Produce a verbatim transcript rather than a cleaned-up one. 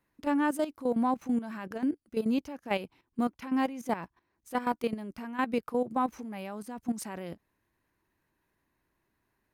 नोंथाङा जायखौ मावफुंनो हागोन बेनि थाखाय मोगथाङारि जा, जाहाथे नोंथाङा बेखौ मावफुंनायाव जाफुंसारो।